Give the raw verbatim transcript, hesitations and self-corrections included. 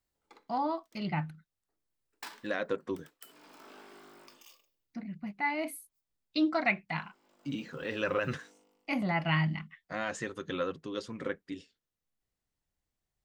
o el gato? La tortuga. Tu respuesta es incorrecta. Hijo, es la rana. Es la rana. Ah, cierto que la tortuga es un reptil.